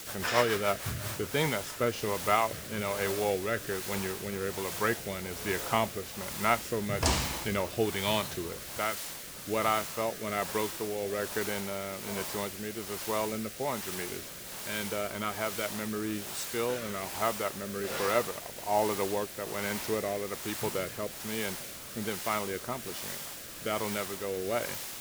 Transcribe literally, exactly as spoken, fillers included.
I can tell you that the thing that's special about, you know, a world record when you're when you're able to break one is the accomplishment, not so much, you know, holding on to it. That's what I felt when I broke the world record in uh, in the two hundred meters as well in the four hundred meters. And, uh, and I have that memory still, and I'll have that memory forever. All of the work that went into it, all of the people that helped me, and, and then finally accomplishing it. That'll never go away.